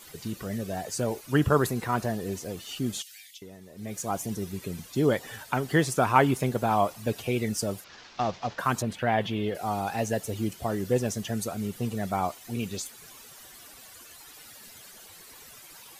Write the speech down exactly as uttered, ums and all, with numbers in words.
deeper into that. So repurposing content is a huge strategy, and it makes a lot of sense if you can do it. I'm curious as to how you think about the cadence of of, of content strategy, uh, as that's a huge part of your business in terms of, I mean, thinking about, we need just